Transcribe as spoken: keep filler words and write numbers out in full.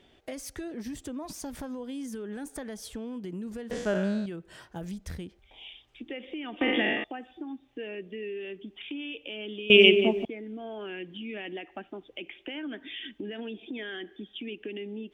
Est-ce que justement ça favorise l'installation des nouvelles familles à Vitré ? Tout à fait. En fait, la croissance de Vitré, elle est essentiellement due à de la croissance externe. Nous avons ici un tissu économique